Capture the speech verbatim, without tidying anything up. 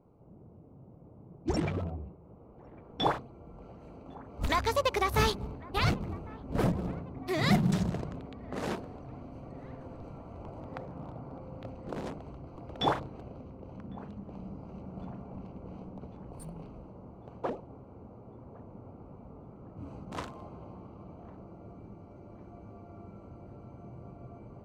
任せてください。やっ、うん。